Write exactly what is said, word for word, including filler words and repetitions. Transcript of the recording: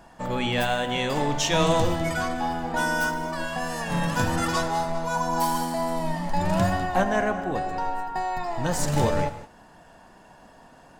Ja nieučou, а на работу, на скорой.